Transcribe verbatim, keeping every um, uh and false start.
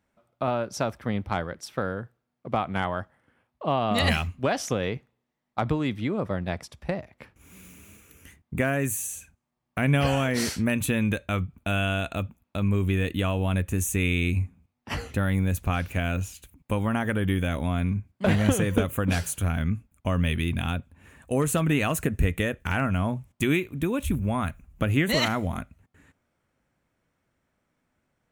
uh, South Korean pirates for about an hour. Uh, yeah. Wesley, I believe you have our next pick. Guys, I know I mentioned a, a a movie that y'all wanted to see during this podcast, but we're not going to do that one. I'm going to save that for next time, or maybe not. Or somebody else could pick it. I don't know. Do it, do what you want. But here's what I want.